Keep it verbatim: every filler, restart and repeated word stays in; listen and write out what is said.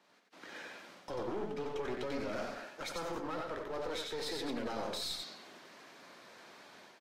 El grup del cloritoide està format per quatre espècies minerals.